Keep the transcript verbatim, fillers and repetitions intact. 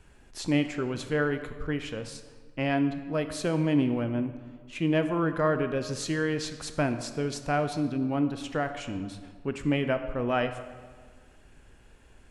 Its nature was very capricious, and, like so many women, she never regarded as a serious expense those thousand and one distractions which made up her life.